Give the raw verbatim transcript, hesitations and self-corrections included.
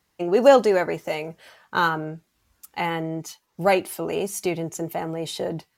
We will do everything. Um, and rightfully, students and families should